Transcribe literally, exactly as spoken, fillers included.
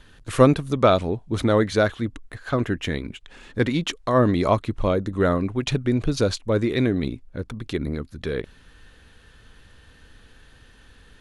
The front of the battle was now exactly counterchanged, that each army occupied the ground which had been possessed by the enemy at the beginning of the day.